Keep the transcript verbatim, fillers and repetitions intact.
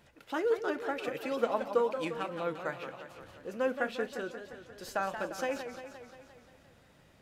Play with no pressure. If you're the underdog, you have no pressure. There's no pressure to, to stand up and say,